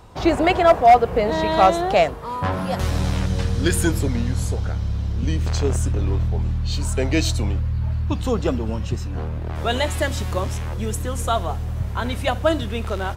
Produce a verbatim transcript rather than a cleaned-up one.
She's making up for all the pains she caused Ken. Uh, yeah. Listen to me, you sucker. Leave Chelsea alone for me. She's engaged to me. Who told you I'm the one chasing her? Well, next time she comes, you'll still serve her. And if you are planning to drink on her,